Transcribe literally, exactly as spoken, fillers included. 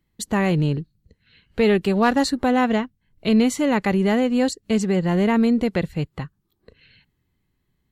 está en él. Pero el que guarda su palabra, en ese la caridad de Dios es verdaderamente perfecta.